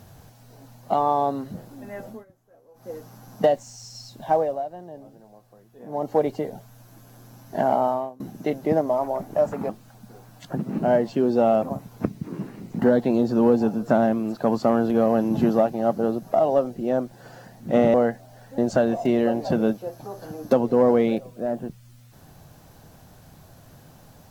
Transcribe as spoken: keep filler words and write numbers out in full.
Um, and that's where it's that located? That's Highway eleven and one forty-two. Um, dude, do the mom one. That was a good. All right, she was uh, directing Into the Woods at the time, a couple summers ago, and she was locking up. It was about eleven p m and we're inside the theater into the double doorway.